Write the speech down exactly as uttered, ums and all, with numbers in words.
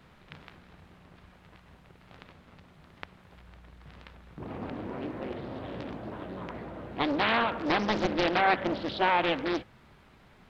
And now, members of the American Society of Music.